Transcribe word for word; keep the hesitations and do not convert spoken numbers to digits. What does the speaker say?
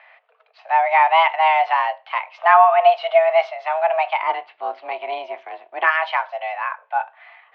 So there we go, there, there's our text. Now what we need to do with this is I'm going to make it editable to make it easier for us. We don't actually have to do that, but